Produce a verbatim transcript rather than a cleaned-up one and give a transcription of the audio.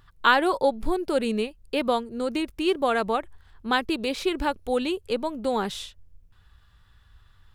আরও অভ্যন্তরীণে এবং নদীর তীর বরাবর, মাটি বেশিরভাগ পলি এবং দোআঁশ।